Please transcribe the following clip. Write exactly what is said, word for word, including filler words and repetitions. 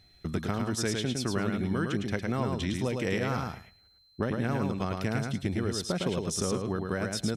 of the conversation surrounding emerging technologies like A I. Right now on the podcast, you can hear a special episode where Brad Smith